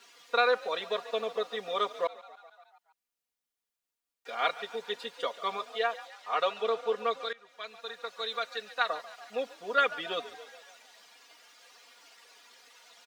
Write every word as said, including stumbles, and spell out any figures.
ଯାତ୍ରାରେ ପରିବର୍ତ୍ତନ ପ୍ରତି ମୋର କାରଟିକୁ କିଛି ଚକମକିଆ ଆଡମ୍ବରପୂର୍ଣ୍ଣ କରି ରୂପାନ୍ତରିତ କରିବା ଚିନ୍ତାର ମୁଁ ପୁରା ବିରୋଧୀ।